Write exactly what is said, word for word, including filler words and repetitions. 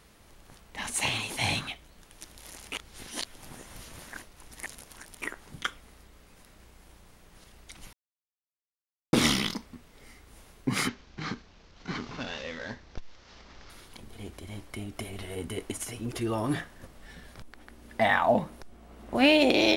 Don't say anything. Whatever. It's taking too long. Ow. Wait.